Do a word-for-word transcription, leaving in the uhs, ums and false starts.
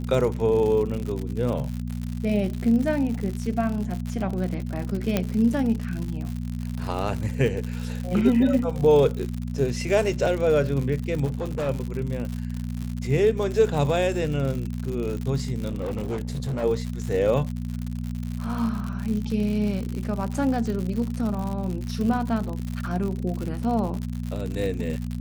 국가로 보는 거군요. 네, 굉장히 그 지방자치라고 해야 될까요? 그게 굉장히 강해요. 아, 네. 그러면 뭐 저 시간이 짧아가지고 몇 개 못 본다 뭐 그러면 제일 먼저 가봐야 되는 그 도시는 어느 걸 추천하고 싶으세요? 아, 이게 그러니까 마찬가지로 미국처럼 주마다 너무 다르고 그래서 아, 네네.